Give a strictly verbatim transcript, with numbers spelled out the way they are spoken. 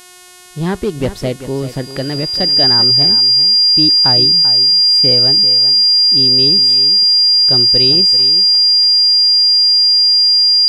यहाँ पे एक वेबसाइट को सर्च करना। वेबसाइट का नाम है P I seven image compress